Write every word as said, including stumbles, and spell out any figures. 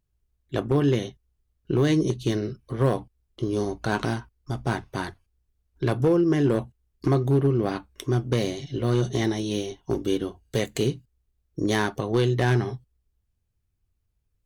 labole lweny i kin rok nyo kaka mapat pat. Labol me lok magudu lwak maber loyo en aye obedo peki nya pa wel dano.